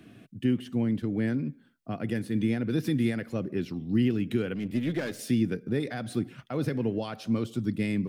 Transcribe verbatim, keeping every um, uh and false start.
Duke's going to win uh, against Indiana, but this Indiana club is really good. I mean, did you guys see that? They absolutely, I was able to watch most of the game